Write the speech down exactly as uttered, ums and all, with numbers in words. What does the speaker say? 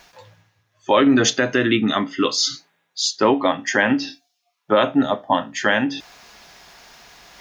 Folgende Städte liegen am Fluss: Stoke-on-Trent, Burton-upon-Trent,